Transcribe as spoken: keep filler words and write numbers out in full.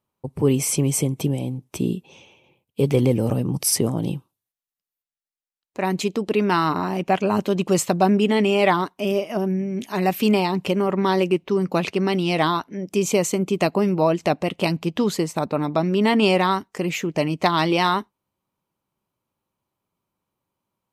purissimi sentimenti e delle loro emozioni. Franci, tu prima hai parlato di questa bambina nera e um, alla fine è anche normale che tu in qualche maniera ti sia sentita coinvolta, perché anche tu sei stata una bambina nera cresciuta in Italia.